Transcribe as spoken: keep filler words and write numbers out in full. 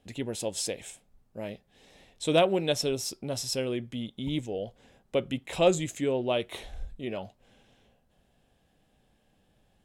to keep ourselves safe, right? So that wouldn't necess- necessarily be evil, but because you feel like, you know,